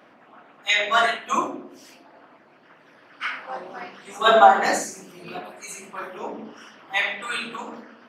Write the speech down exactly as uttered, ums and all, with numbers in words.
m one into u one minus u one is equal to m two into